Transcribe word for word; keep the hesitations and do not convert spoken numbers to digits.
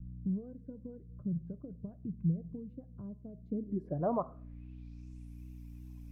वर्सभर खर्च करपाक इतले पयशे आसातशे दिसना म्हाका.